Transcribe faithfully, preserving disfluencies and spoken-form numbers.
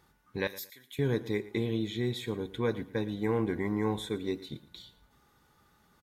La sculpture était érigée sur le toit du pavillon de l'Union soviétique.